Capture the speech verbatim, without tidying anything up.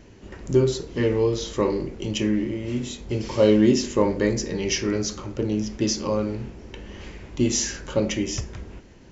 those arose from injuries enquiries from banks and insurance companies based on these countries